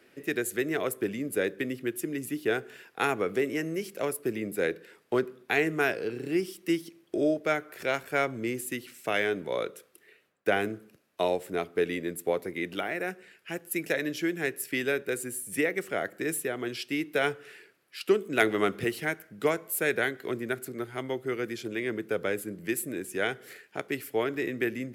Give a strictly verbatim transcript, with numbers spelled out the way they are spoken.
dass wenn ihr aus Berlin seid, bin ich mir ziemlich sicher, aber wenn ihr nicht aus Berlin seid und einmal richtig oberkrachermäßig feiern wollt, dann auf nach Berlin ins Watergate. Leider hat es den kleinen Schönheitsfehler, dass es sehr gefragt ist. Ja, man steht da stundenlang, wenn man Pech hat, Gott sei Dank, und die Nachtzug nach Hamburg-Hörer, die schon länger mit dabei sind, wissen es ja, habe ich Freunde in Berlin,